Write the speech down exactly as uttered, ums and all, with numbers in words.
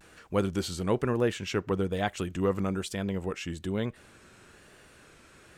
whether this is an open relationship, whether they actually do have an understanding of what she's doing.